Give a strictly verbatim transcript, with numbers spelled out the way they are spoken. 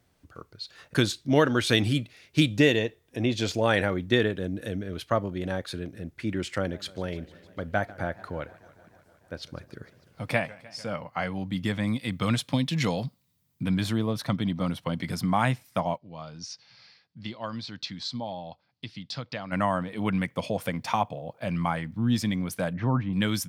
purpose. Because Mortimer's saying he he did it, and he's just lying how he did it, and, and it was probably an accident, and Peter's trying to explain, my backpack caught it. That's my theory. Okay, so I will be giving a bonus point to Joel, the Misery Loves Company bonus point, because my thought was the arms are too small. If he took down an arm, it wouldn't make the whole thing topple. And my reasoning was that Georgie knows